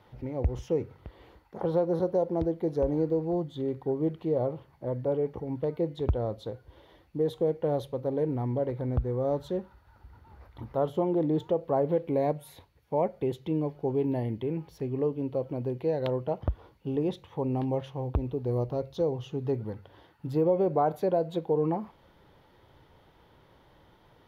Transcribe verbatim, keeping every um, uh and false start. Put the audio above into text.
আপনি অবশ্যই। তার সাথে সাথে আপনাদেরকে জানিয়ে দেবো যে Covid care at the rate home package যেটা আছে, বেশ কয়েকটা হাসপাতালের নাম্বার এখানে দেওয়া আছে। তার সঙ্গে list of private labs for testing of Covid nineteen, সেগুলোও কিন্তু আপনাদেরকে এগারোটা লিস্ট ফোন নাম্বার সহ কিন্তু দেওয়া থাকছে, অবশ্যই দেখবেন। যেভাবে বাড়ছে রাজ্যে করোনা,